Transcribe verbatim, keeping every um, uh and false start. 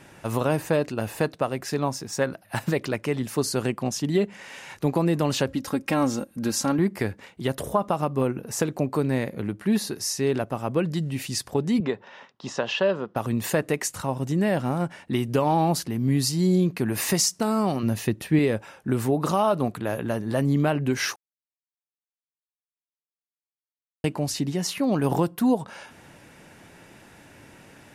La vraie fête, la fête par excellence, c'est celle avec laquelle il faut se réconcilier. Donc on est dans le chapitre quinze de Saint Luc. Il y a trois paraboles. Celle qu'on connaît le plus, c'est la parabole dite du fils prodigue, qui s'achève par une fête extraordinaire. Hein. Les danses, les musiques, le festin. On a fait tuer le veau gras, donc la, la, l'animal de choix. Réconciliation, le retour